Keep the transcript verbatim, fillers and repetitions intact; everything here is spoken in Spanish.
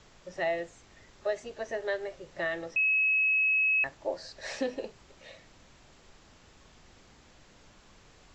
O sea, es, pues sí, pues es más mexicano, tacos.